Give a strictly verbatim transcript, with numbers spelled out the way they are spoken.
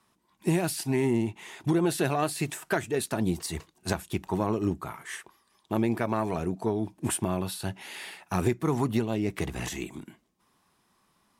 Jasný, budeme se hlásit v každé stanici, zavtipkoval Lukáš. Maminka mávla rukou, usmála se a vyprovodila je ke dveřím.